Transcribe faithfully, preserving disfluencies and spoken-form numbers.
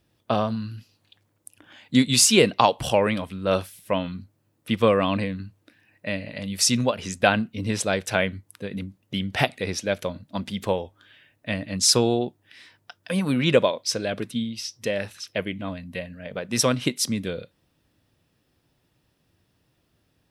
um, you, you see an outpouring of love from people around him, and, and you've seen what he's done in his lifetime, the, the impact that he's left on, on people. And, and so, I mean, we read about celebrities' deaths every now and then, right? But this one hits me the